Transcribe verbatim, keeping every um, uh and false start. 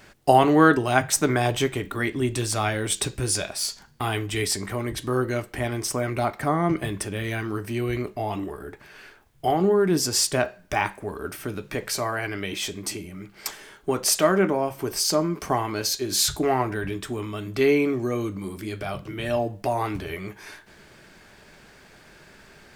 Onward lacks the magic it greatly desires to possess. I'm Jason Konigsberg of Pan and Slam dot com, and today I'm reviewing Onward. Onward is a step backward for the Pixar animation team. What started off with some promise is squandered into a mundane road movie about male bonding.